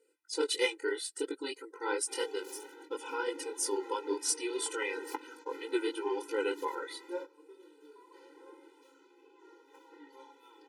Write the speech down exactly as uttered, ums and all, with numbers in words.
Such anchors typically comprise tendons of high-tensile bundled steel strands or individual threaded bars.